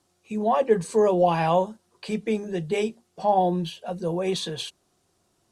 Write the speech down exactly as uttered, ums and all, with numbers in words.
He wandered for a while, keeping the date palms of the oasis.